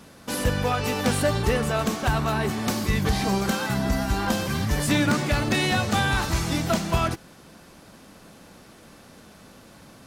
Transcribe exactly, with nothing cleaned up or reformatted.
Você pode ter certeza, nunca vai me ver chorar. Se não quer me amar, então pode